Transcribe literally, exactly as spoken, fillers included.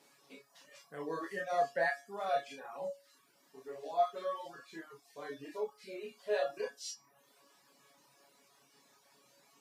And we're in our back garage now. We're going to walk on over to my little teeny cabinets.